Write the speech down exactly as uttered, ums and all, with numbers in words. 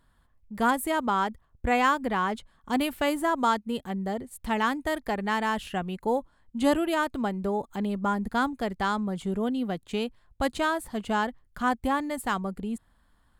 ગાઝિયાબાદ, પ્રયાગરાજ અને ફૈઝાબાદની અંદર સ્થળાંતર કરનારા શ્રમિકો, જરૂરિયાતમંદો અને બાંધકામ કરતા મજૂરોની વચ્ચે પચાસ હજાર ખાદ્યાન્ન સામગ્રી